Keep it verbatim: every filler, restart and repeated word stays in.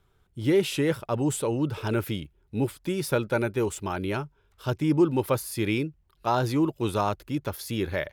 یہ شیخ ابو سعود حنفی مفتی سلطنتِ عثمانیہ، خطیبُ المُفَسِّرین، قاضیُ القُضاة کی تفسیر ہے۔